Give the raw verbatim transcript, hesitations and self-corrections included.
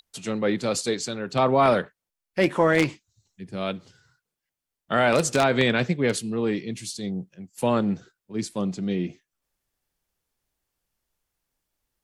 So joined by Utah State Senator Todd Weiler. Hey, Corey. Hey, Todd. All right, let's dive in. I think we have some really interesting and fun, at least fun to me,